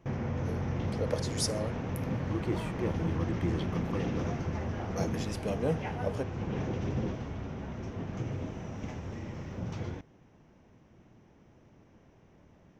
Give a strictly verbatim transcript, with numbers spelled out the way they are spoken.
La partie du Sahara. Ok, super, on y voit des paysages incroyables là-bas. Ouais, mais j'espère bien. Après.